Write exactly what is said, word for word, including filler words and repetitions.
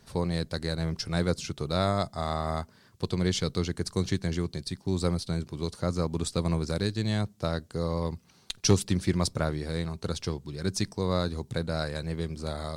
telefón je tak ja neviem čo najviac, čo to dá a potom riešia to, že keď skončí ten životný cyklus, zamestnanec buď odchádza alebo dostáva nové zariadenia, tak čo s tým firma spraví, hej? No teraz čo ho bude recyklovať, ho predá, ja neviem, za